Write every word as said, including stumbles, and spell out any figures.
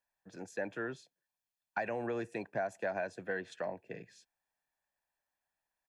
and centers, I don't really think Pascal has a very strong case.